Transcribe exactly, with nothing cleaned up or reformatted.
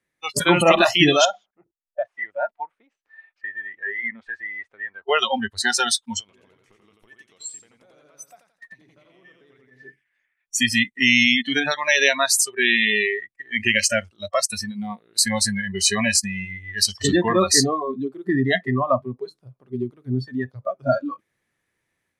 los terrenos protegidos. La ciudad, por fin. Sí, sí, sí, ahí no sé si estarían de acuerdo. Hombre, pues ya sabes cómo son los, los políticos. Sí, sí. ¿Y tú tienes alguna idea más sobre en qué gastar la pasta? Si no, si no es en inversiones ni esas cosas yo gordas. Creo que no, yo creo que diría que no a la propuesta, porque yo creo que no sería capaz. O sea, lo,